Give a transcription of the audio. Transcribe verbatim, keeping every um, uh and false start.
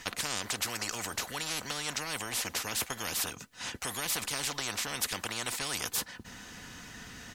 dot com to join the over twenty-eight million drivers who trust Progressive. Progressive Casualty Insurance Company and Affiliates.